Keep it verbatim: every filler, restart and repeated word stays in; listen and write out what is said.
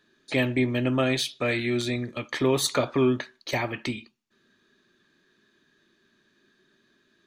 This can be minimized by using a close-coupled cavity.